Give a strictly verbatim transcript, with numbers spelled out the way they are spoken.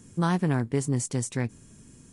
Live in our business district.